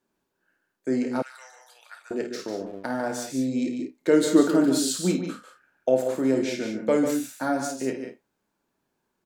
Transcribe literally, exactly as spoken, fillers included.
the allegorical and the literal, as he goes through a kind of sweep of creation, both as it